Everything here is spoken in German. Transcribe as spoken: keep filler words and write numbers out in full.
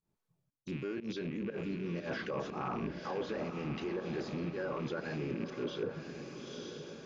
Die Böden sind überwiegend nährstoffarm, außer in den Tälern des Niger und seiner Nebenflüsse.